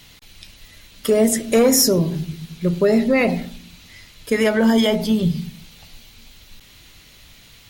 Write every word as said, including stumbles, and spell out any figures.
¿ Qué es eso? ¿Lo puedes ver? ¿ Qué diablos hay allí?